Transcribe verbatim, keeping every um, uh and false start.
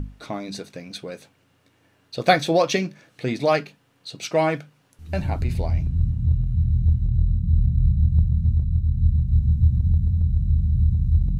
kinds of things with. So thanks for watching. Please like, subscribe, and happy flying.